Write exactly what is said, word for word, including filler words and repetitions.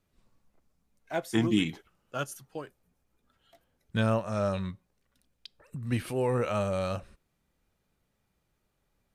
Absolutely. Indeed. That's the point. Now, um, before uh,